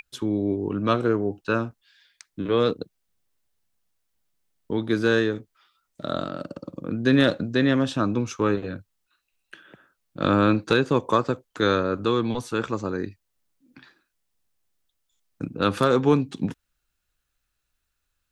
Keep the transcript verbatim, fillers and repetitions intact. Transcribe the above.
والمغرب وبتاع، اللي هو والجزائر. آه، الدنيا الدنيا ماشية عندهم شوية يعني. آه، انت ايه توقعاتك؟ آه، الدوري المصري يخلص على ايه؟ آه، فرق بونت.